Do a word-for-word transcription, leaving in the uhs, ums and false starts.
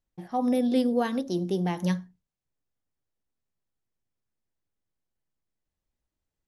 không nên liên quan đến chuyện tiền bạc nha.